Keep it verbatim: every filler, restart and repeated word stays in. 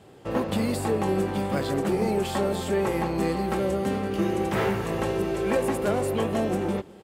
O que seria que faz jamais eu change, ele va. Résistance no goût.